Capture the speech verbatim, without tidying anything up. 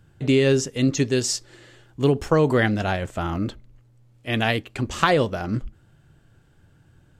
ideas into this little program that I have found, and I compile them.